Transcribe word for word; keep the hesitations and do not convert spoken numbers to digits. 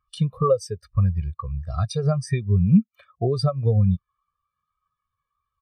킹콜라 세트 보내드릴 겁니다. 아차상 세 분 오삼공오 님